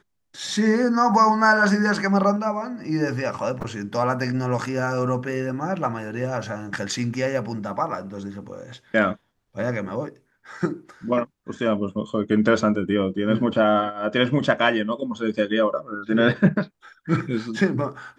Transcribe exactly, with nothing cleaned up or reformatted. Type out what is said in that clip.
Sí, no, fue una de las ideas que me rondaban y decía, joder, pues si toda la tecnología europea y demás, la mayoría, o sea, en Helsinki hay a punta pala. Entonces dije, pues, Ya. vaya que me voy. Bueno, hostia, pues joder, qué interesante, tío. Tienes mucha, tienes mucha calle, ¿no? Como se dice aquí ahora. Pues Sí. tienes... es- Sí, po-